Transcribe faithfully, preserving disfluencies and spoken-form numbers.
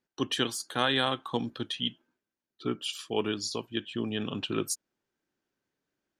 Butyrskaya competed for the Soviet Union until its death.